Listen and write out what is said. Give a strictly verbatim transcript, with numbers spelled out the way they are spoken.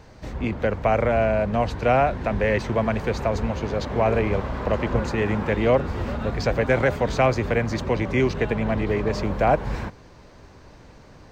I per part nostra, també així ho va manifestar els Mossos d'Esquadra i el propi conseller d'Interior, el que s'ha fet és reforçar els diferents dispositius que tenim a nivell de ciutat.